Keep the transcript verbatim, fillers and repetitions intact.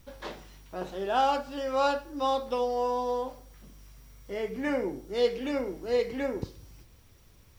Facile, c'est votre menton. Églou, églou, églou.